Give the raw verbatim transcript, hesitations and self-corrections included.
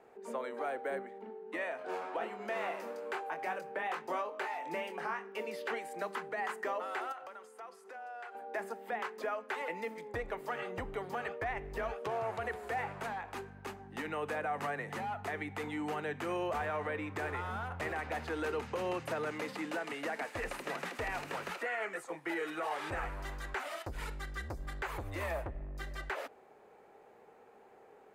It's only right, baby. Yeah, why you mad? I got a bag, bro. Name hot in these streets, no Tabasco. But I'm so stuck, that's a fact, yo. And if you think I'm frontin', you can run it back, yo. Go on, run it back. You know that I run it. Everything you wanna do, I already done it. And I got your little boo telling me she love me. I got this one, that one. Damn, it's gonna be a long night. Yeah.